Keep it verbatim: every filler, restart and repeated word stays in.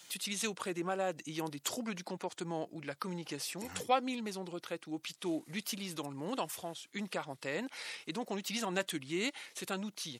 est utilisé auprès des malades ayant des troubles du comportement ou de la communication. trois mille maisons de retraite ou hôpitaux l'utilisent dans le monde, en France une quarantaine. Et donc on l'utilise en atelier. C'est un outil